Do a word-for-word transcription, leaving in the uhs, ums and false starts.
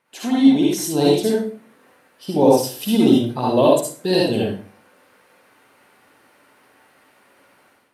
Three weeks later, he was feeling a lot better.